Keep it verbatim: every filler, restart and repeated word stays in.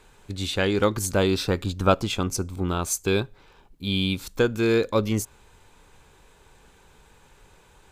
Dzisiaj rok zdaje się jakiś dwa tysiące dwunasty i wtedy od inst-